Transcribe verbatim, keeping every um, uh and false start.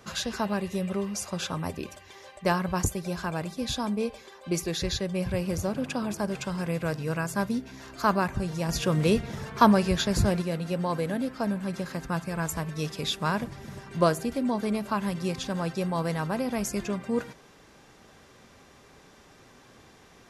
بخش خبری امروز خوش آمدید. در بسته خبری شنبه بیست و ششم مهر هزار و چهارصد و چهار رادیو رضوی خبرهایی از جمله همایش سالیانه معاونان کانون‌های خدمت رضوی کشور، بازدید معاون فرهنگی اجتماعی معاون اول رئیس جمهور